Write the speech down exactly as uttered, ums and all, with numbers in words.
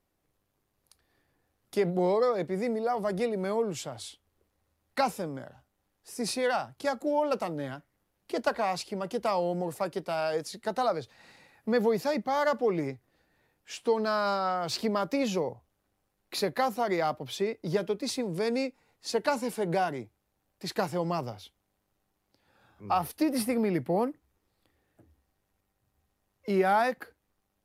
Και μπορώ, επειδή μιλάω, Βαγγέλη, με όλους σας, κάθε μέρα, στη σειρά, και ακούω όλα τα νέα, και τα άσχημα και τα όμορφα και τα έτσι, κατάλαβες. Με βοηθάει πάρα πολύ στο να σχηματίζω ξεκάθαρη άποψη για το τι συμβαίνει σε κάθε φεγγάρι της κάθε ομάδας. Mm. Αυτή τη στιγμή λοιπόν η ΑΕΚ